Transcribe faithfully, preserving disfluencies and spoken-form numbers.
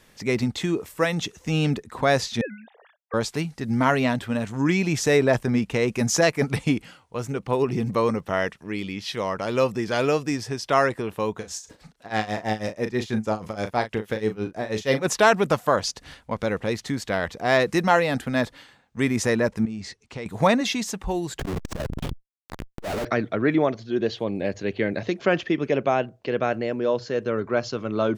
Investigating two French-themed questions. Firstly, did Marie Antoinette really say "let them eat cake"? And secondly, was Napoleon Bonaparte really short? I love these. I love these historical focus uh, uh, editions of uh, Fact or Fable. Uh, Shane, let's start with the first. What better place to start? Uh, did Marie Antoinette really say "let them eat cake"? When is she supposed to have said it? Yeah, I, I really wanted to do this one uh, today, Kieran. I think French people get a bad get a bad name. We all say they're aggressive and loud